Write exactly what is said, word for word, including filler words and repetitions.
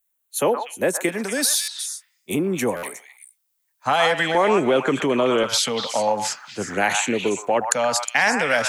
So let's get into this. Enjoy. Hi, everyone. Welcome to another episode of the Rationable Podcast and the Rationable